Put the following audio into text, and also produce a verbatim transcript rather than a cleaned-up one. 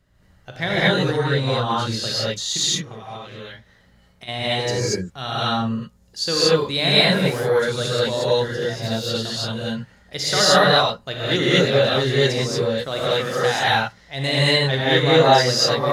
Apparently, recording it on is like super popular, and um, so, so the anime for it was like twelve or thirteen episodes or something. It started out like really, really good. I was really into it for like the first half, and then I realized like